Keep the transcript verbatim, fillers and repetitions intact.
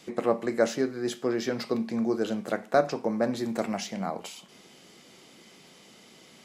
per l'aplicació de disposicions contingudes en tractats o convenis internacionals.